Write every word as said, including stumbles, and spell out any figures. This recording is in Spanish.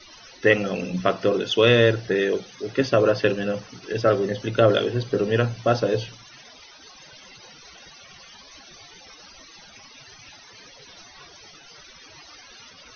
tenga un factor de suerte, o, o qué sabrá hacerme, ¿no? Es algo inexplicable a veces, pero mira, pasa eso.